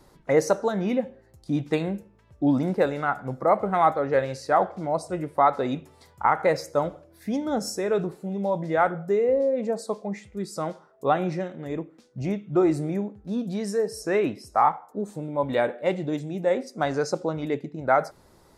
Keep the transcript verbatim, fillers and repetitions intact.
essa planilha, que tem o link ali na, no próprio relatório gerencial, que mostra de fato aí a questão financeira do fundo imobiliário desde a sua constituição lá em janeiro de dois mil e dezesseis, tá? O fundo imobiliário é de dois mil e dez, mas essa planilha aqui tem dados